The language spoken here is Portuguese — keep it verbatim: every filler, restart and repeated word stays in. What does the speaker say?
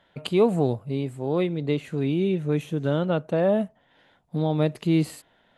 Aqui eu vou, e vou e me deixo ir, vou estudando até um momento que